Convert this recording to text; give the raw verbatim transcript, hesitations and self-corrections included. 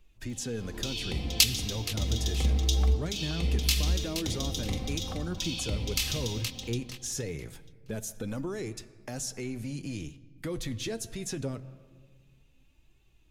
Pizza in the country is no competition. Right now, get five dollars off any eight-corner pizza with code eight save. That's the number eight, S A V E. Go to jets pizza dot com.